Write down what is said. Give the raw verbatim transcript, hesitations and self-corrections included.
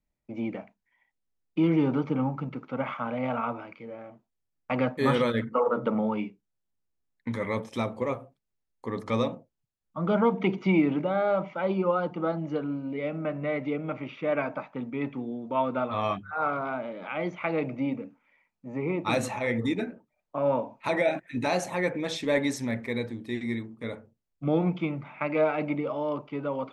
جديدة. ايه الرياضات اللي ممكن تقترحها عليا العبها كده؟ حاجة ايه تنشط رأيك؟ الدورة الدموية. جربت تلعب كرة كرة قدم؟ انا جربت كتير ده، في اي وقت بنزل يا اما النادي يا اما في الشارع تحت البيت وبقعد العب. اه، آه عايز حاجة جديدة، زهقت من. عايز حاجة جديدة. اه. حاجة انت عايز حاجة تمشي بيها جسمك كده وتجري وكده. ممكن حاجة اجري اه كده